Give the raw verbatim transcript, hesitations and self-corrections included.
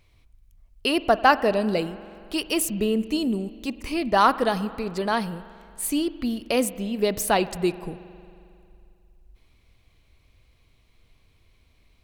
ਇਹ ਪਤਾ ਕਰਨ ਲਈ ਕਿ ਇਸ ਬੇਨਤੀ ਨੂੰ ਕਿੱਥੇ ਡਾਕ ਰਾਹੀਂ ਭੇਜਣਾ ਹੈ, ਸੀ ਪੀ ਐੱਸ ਦੀ ਵੈੱਬਸਾਈਟ ਦੇਖੋ।